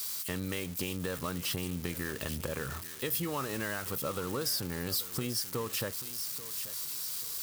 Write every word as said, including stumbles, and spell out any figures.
and make Game Dev Unchained bigger and better. If you want to interact with other listeners, please go check